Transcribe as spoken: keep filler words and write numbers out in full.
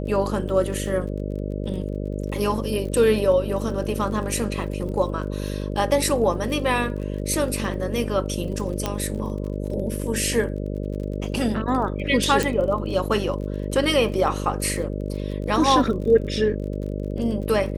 有很多就是嗯有就是有有很多地方他们盛产苹果嘛，呃，但是我们那边盛产的那个品种叫什么红富士，啊，这边超市有的也会有，就那个也比较好吃。然后富士很多汁，嗯，对。